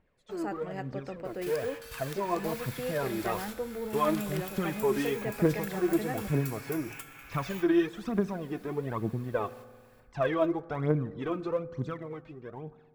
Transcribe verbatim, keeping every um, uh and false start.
saat melihat foto-foto itu, bukti perjalanan pembunuhan yang dilakukan ini bisa didapatkan gambaran. 자신들이 수사 대상이기 때문이라고 봅니다. 자유한국당은 이런저런 부작용을 핑계로